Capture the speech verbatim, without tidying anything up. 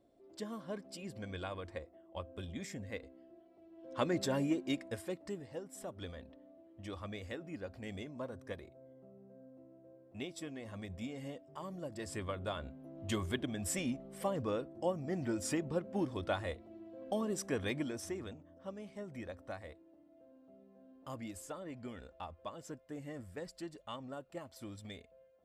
जहां हर चीज में मिलावट है और पोल्यूशन है, हमें चाहिए एक इफेक्टिव हेल्थ सप्लीमेंट जो हमें हेल्दी रखने में मदद करे। नेचर ने हमें दिए हैं आंवला जैसे वरदान जो विटामिन सी, फाइबर और मिनरल से भरपूर होता है और इसका रेगुलर सेवन हमें हेल्दी रखता है। अब ये सारे गुण आप पा सकते हैं वेस्टेज आंवला कैप्सूल्स में।